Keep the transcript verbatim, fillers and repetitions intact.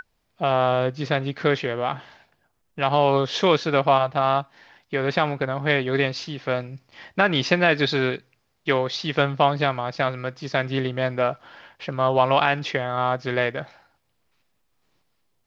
呃计算机科学吧。然后硕士的话，它有的项目可能会有点细分。那你现在就是有细分方向吗？像什么计算机里面的什么网络安全啊之类的？